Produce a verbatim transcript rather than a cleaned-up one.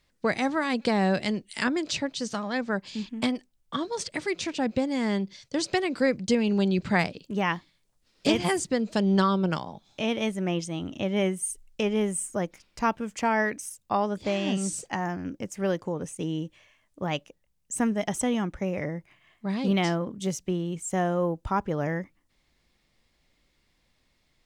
wherever I go, and I'm in churches all over, mm-hmm. and almost every church I've been in, there's been a group doing When You Pray. Yeah. It it's, has been phenomenal. It is amazing. It is, it is like top of charts, all the things. Yes. Um, it's really cool to see like something, a study on prayer, right? You know, just be so popular.